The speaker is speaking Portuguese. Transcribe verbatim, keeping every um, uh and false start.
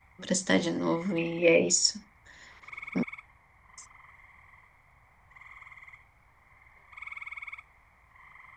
prestar de novo e é isso.